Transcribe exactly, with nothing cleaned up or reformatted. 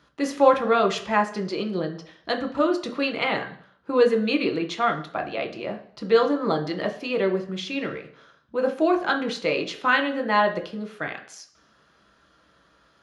This Forteroche passed into England and proposed to Queen Anne, who was immediately charmed by the idea, to build in London a theatre with machinery, with a fourth understage finer than that of the King of France.